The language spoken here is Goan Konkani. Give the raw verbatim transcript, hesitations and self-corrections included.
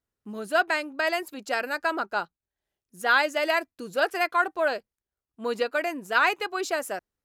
म्हजो बँक बॅलंस विचारनाका म्हाका. जाय जाल्यार तुजोच रॅकॉर्ड पळय. म्हजेकडेन जायते पयशे आसात.